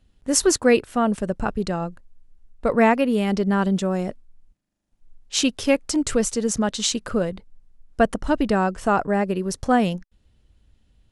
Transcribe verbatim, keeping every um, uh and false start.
This was great fun for the puppy dog, but Raggedy Ann did not enjoy it. She kicked and twisted as much as she could, but the puppy dog thought Raggedy was playing.